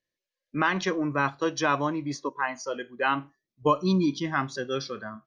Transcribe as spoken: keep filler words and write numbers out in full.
من که اون وقتا جوانی بیست و پنج ساله بودم با این یکی همصدا شدم.